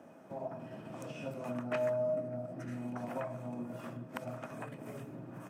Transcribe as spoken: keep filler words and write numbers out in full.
أشهد أن لا إله إلا الله وحده لا شريك له